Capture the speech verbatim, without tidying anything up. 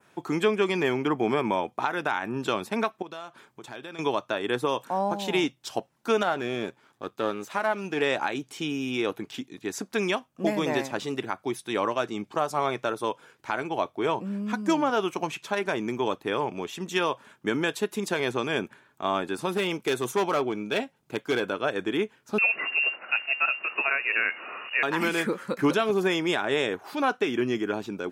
긍정적인 내용들을 보면 뭐 빠르다, 안전, 생각보다 뭐 잘 되는 것 같다. 이래서 어. 확실히 접근하는 어떤 사람들의 아이티의 어떤 기, 이제 습득력 혹은 네네. 이제 자신들이 갖고 있었던 여러 가지 인프라 상황에 따라서 다른 것 같고요. 음. 학교마다도 조금씩 차이가 있는 것 같아요. 뭐 심지어 몇몇 채팅창에서는 어 이제 선생님께서 수업을 하고 있는데 댓글에다가 애들이 선 아니면은 아이고. 교장 선생님이 아예 훈화 때 이런 얘기를 하신다고.